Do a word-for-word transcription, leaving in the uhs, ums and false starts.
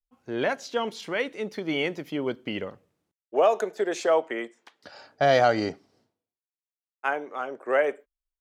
let's jump straight into the interview with Peter. Welcome to the show, Pete. Hey, how are you? I'm I'm great.